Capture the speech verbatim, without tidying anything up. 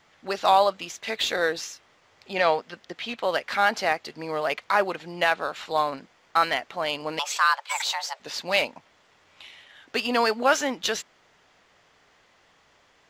with all of these pictures, you know, the, the people that contacted me were like, I would have never flown on that plane when they saw the pictures of the swing. But, you know, it wasn't just